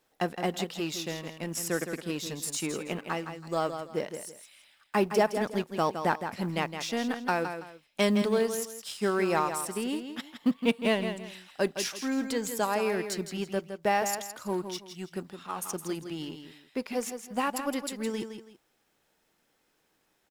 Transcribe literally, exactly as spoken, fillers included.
of education and certifications too, and I love this. I definitely felt that connection of endless curiosity and a true desire to be the best coach you can possibly be, because that's what it's really